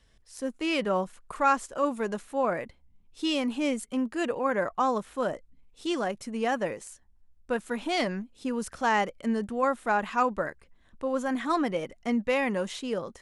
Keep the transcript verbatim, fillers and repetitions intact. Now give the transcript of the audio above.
So Theodulf crossed over the ford, he and his in good order all afoot, he like to the others. But for him he was clad in the dwarf-rowed hauberk, but was unhelmeted and bare no shield.